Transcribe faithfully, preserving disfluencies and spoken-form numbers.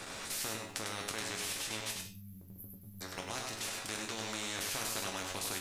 sunt treizeci și cinci diplomatici. Din două mii șase n-a mai fost o